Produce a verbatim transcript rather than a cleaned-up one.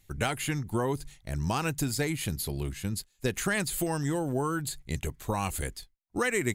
production, growth, and monetization solutions that transform your words into profit. Ready to